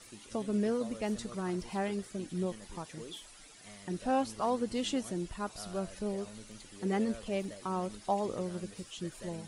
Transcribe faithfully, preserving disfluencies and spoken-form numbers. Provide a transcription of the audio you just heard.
So the mill began to grind herrings and milk pottage. And first all the dishes and cups were filled, and then it came out all over the kitchen floor.